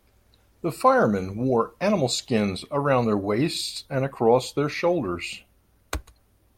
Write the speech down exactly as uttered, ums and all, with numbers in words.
The firemen wore animal skins around their waists and across their shoulders.